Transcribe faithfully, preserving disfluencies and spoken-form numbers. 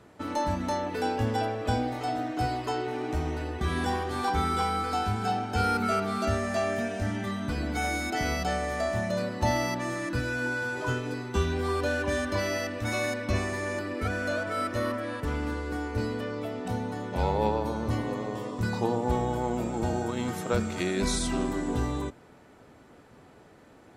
Enfraqueço